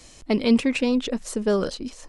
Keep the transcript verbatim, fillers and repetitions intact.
an interchange of civilities.